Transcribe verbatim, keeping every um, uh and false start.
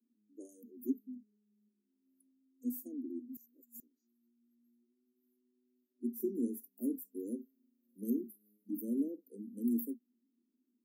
by a written assembly instruction. The Kinrest Augsburg made, developed, and manufactured